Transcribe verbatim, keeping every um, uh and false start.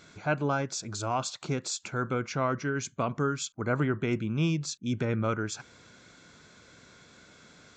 Headlights, exhaust kits, turbochargers, bumpers, whatever your baby needs, eBay Motors